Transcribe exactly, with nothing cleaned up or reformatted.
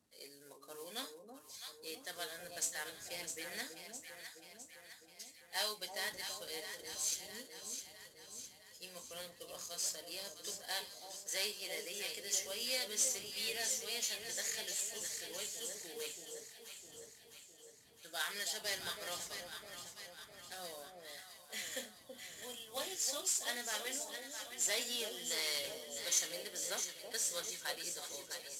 المكرونة. طبعا انا بستعمل فيها البنة او بتاعة الفوقات. في مكرونة بتبقى خاصة ليها، بتبقى زي هلالية كده شوية بس كبيرة شوية عشان تدخل الصوص الوايت صوص جواها، تبقى عاملة شبه المعرفة. اه والوايت صوص انا بعمله زي البشاميل بالظبط، بس بضيف عليه اضافات.